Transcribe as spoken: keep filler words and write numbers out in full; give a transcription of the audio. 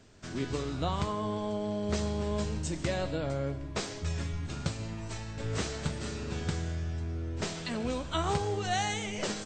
We belong together, and we'll always